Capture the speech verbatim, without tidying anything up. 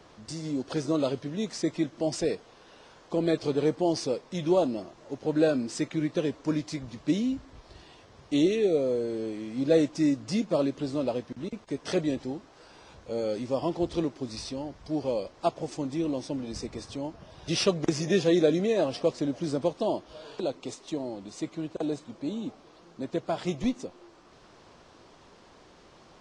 dit au président de la République ce qu'il pensait comme être des réponses idoines aux problèmes sécuritaires et politiques du pays. Et euh, il a été dit par le président de la République que très bientôt, euh, il va rencontrer l'opposition pour euh, approfondir l'ensemble de ces questions. Du choc des idées jaillit la lumière, je crois que c'est le plus important. La question de sécurité à l'est du pays n'était pas réduite